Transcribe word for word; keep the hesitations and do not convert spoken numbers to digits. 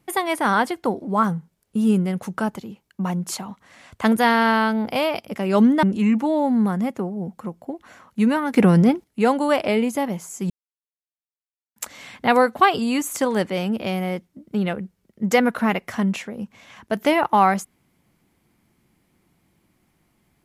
세상에서 아직도 왕이 있는 국가들이 많죠. 당장에 그러니까 옆남 일본만 해도 그렇고 유명하기로는 영국의 엘리자베스. Now we're quite used to living in a, you know, democratic country, but there are